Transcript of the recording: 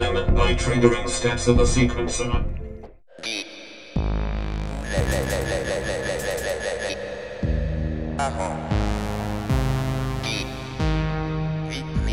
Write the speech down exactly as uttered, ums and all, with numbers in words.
By triggering steps of the sequencer. Uh-huh.